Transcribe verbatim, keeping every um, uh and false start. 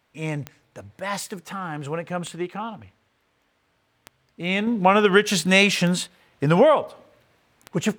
in the best of times when it comes to the economy. In one of the richest nations in the world, which of